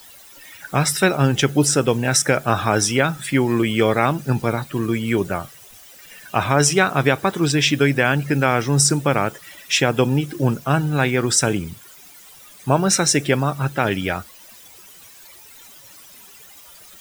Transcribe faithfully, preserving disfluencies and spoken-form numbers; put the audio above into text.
Astfel a început să domnească Ahazia, fiul lui Ioram, împăratul lui Iuda. Ahazia avea patruzeci și doi de ani când a ajuns împărat și a domnit un an la Ierusalim. Mama sa se chema Atalia.